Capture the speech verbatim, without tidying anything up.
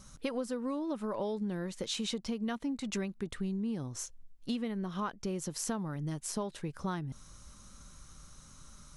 It was a rule of her old nurse that she should take nothing to drink between meals, even in the hot days of summer in that sultry climate.